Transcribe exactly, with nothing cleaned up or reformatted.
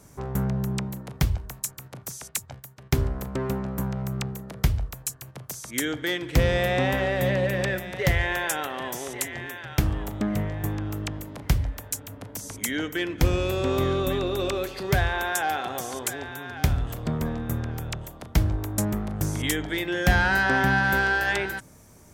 You've been kept down. You've been pushed around. You've been lied.